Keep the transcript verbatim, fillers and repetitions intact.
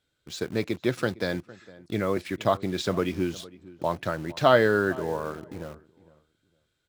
that make it different than, you know, if you're talking to somebody who's long time retired or, you know,